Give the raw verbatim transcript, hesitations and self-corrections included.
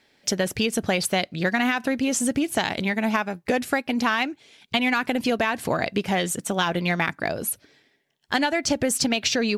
to this pizza place that you're going to have three pieces of pizza and you're going to have a good freaking time and you're not going to feel bad for it because it's allowed in your macros. Another tip is to make sure you